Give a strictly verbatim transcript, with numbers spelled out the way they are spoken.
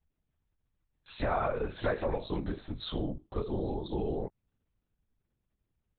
Ja, vielleicht auch noch so ein bisschen zu, so, so